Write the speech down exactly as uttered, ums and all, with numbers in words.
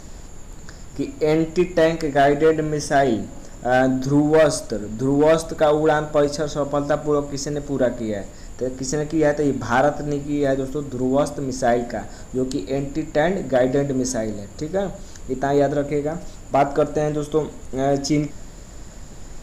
कि anti tank guided missile Dhruvastra Dhruvastra का उड़ान परीक्षण सफलतापूर्वक किसी ने पूरा किया है, तो किसी ने किया है तो ये भारत ने किया है दोस्तों ध्रुवस्त्र मिसाइल का, जो कि एंटी टैंक गाइडेड मिसाइल है। ठीक है, इतना याद रखिएगा। बात करते हैं दोस्तों चीन